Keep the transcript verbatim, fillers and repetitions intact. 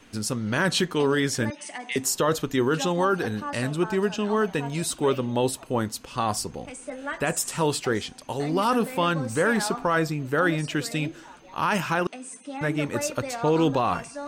some magical reason it starts with the original word and it ends with the original word, then you score the most points possible. That's Telestrations. A lot of fun, very surprising, very interesting. I highly recommend that game. It's a total buy.